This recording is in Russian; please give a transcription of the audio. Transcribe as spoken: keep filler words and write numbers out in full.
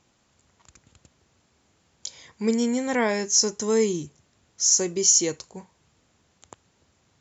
мне не нравятся твои собеседку